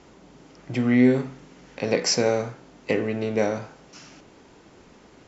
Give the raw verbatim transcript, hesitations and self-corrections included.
Uriel Alexa and Renada